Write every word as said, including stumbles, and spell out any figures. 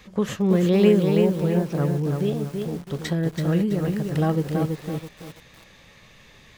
Ακούσουμε λίγο από ένα τραγούδι που το ξέρετε όλοι για να καταλάβετε